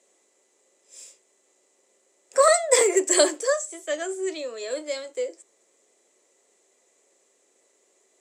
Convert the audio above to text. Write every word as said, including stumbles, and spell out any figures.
コンタクトを落として探すよりもやめてやめて。